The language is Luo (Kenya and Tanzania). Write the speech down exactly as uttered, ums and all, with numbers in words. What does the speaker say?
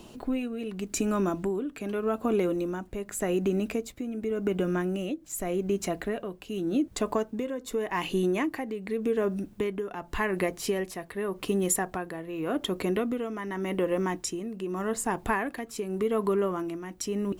Kik wiyi wil gi ting'o mabul kendo rwako lewni mapek saidi nikech piny biro bedo mang'ich saidi chakre okinyi, to koth biro chue ahinya ka digri biro bedo apar gachiel chakre okinyi sa apar gariyo, to kendo biro mana medore matin gimoro sa apar ka chieng' biro golo wang'e matin